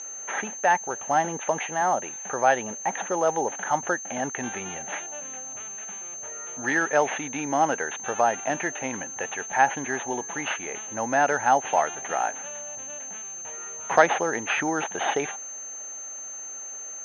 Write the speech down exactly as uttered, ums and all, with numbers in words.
seat-back reclining functionality, providing an extra level of comfort and convenience. Rear L C D monitors provide entertainment that your passengers will appreciate no matter how far the drive. Chrysler ensures the safety